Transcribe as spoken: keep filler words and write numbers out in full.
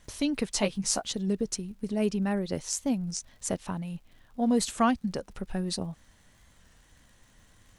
"Think of taking such a liberty with Lady Meredith's things," said Fanny, almost frightened at the proposal.